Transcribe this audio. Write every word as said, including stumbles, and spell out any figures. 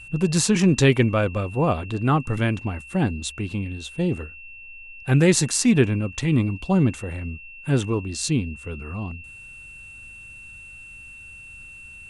But the decision taken by Bavois did not prevent my friends speaking in his favor, and they succeeded in obtaining employment for him, as will be seen further on.